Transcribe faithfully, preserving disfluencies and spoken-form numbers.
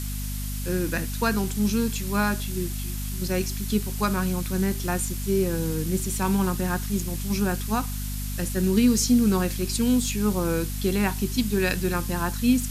Euh, bah, toi, dans ton jeu, tu vois, tu, tu, tu nous as expliqué pourquoi Marie-Antoinette, là, c'était euh, nécessairement l'impératrice dans ton jeu à toi. Bah, ça nourrit aussi, nous, nos réflexions sur euh, quel est l'archétype de, la, de l'impératrice,